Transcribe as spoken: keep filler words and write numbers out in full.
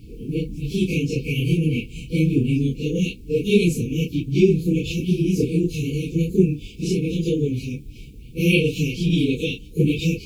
ที่การจัดการให้มันเนี่ยยังอยู่ในงบแต่ว่าเราก็ยังสามารถหยิบยื่นคุณภาพที่ดีที่สุดให้ลูกค้าได้เพราะคุณไม่ใช่ไม่ต้องกังวลครับได้ราคาที่ดีแล้วก็คุณภาพ